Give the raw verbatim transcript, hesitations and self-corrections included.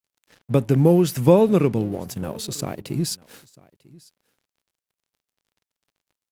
But the most vulnerable ones in our societies